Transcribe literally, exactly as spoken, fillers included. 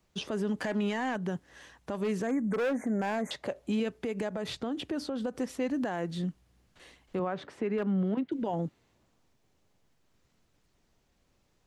fazendo caminhada, talvez a hidroginástica ia pegar bastante pessoas da terceira idade. Eu acho que seria muito bom.